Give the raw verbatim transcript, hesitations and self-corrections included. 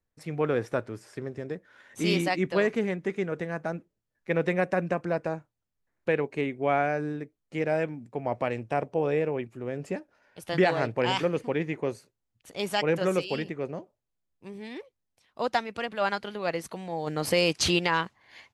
símbolo de estatus, ¿sí me entiende? Sí, Y, y puede exacto. que gente que no tenga tan, que no tenga tanta plata, pero que igual quiera dem- como aparentar poder o influencia, Está en viajan. Dubái. Por Ah, ejemplo, los políticos, por exacto, ejemplo, los sí. políticos, ¿no? Ujú. O también, por ejemplo, van a otros lugares como, no sé, China.